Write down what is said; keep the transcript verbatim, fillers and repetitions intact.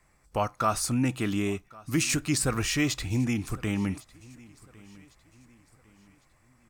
podcast सुनने के लिए विश्व की सर्वश्रेष्ठ हिंदी इंफोटेनमेंट